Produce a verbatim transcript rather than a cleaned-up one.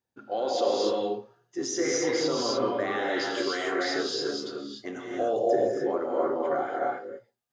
also disabled some of Havana's tram systems and halted automotive traffic.